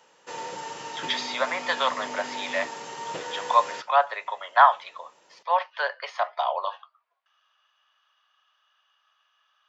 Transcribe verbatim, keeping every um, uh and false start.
Successivamente tornò in Brasile, dove giocò per squadre come Náutico, Sport e San Paolo.